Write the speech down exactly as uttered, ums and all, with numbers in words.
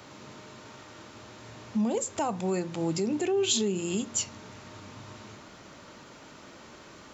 Мы с тобой будем дружить.